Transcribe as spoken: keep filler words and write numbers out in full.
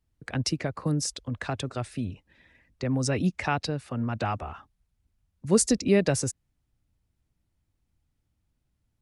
antiker Kunst und Kartografie, der Mosaikkarte von Madaba. Wusstet ihr, dass es